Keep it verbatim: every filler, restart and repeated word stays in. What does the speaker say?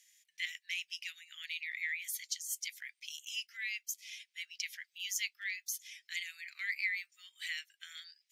that may be going on in your area, such as different P E groups, maybe different music groups. I know in our area we'll have um,